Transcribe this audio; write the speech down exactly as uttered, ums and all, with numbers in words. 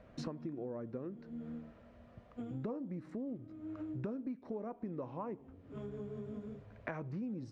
something or I don't. Don't be fooled. Don't be caught up in the hype. Our deen is